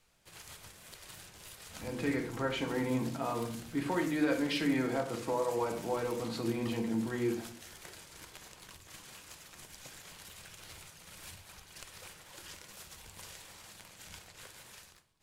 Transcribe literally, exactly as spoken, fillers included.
and take a compression reading. Um, before you do that, make sure you have the throttle wide, wide open so the engine can breathe.